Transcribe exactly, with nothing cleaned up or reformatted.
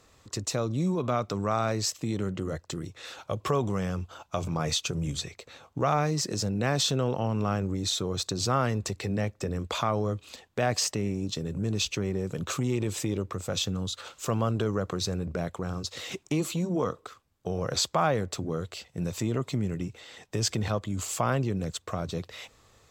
to tell you about the Rise Theater Directory, a program of Maestra Music. Rise is a national online resource designed to connect and empower backstage and administrative and creative theater professionals from underrepresented backgrounds. If you work or aspire to work in the theater community, this can help you find your next project